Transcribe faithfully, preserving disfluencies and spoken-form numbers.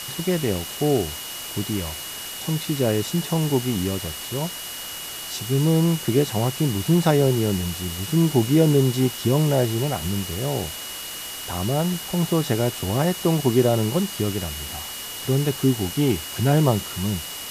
소개되었고 곧이어 청취자의 신청곡이 이어졌죠. 지금은 그게 정확히 무슨 사연이었는지 무슨 곡이었는지 기억나지는 않는데요. 다만 평소 제가 좋아했던 곡이라는 건 기억이 납니다. 그런데 그 곡이 그날만큼은